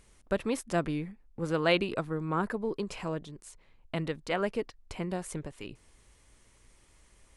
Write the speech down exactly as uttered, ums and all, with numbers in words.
But Miss W was a lady of remarkable intelligence and of delicate, tender sympathy.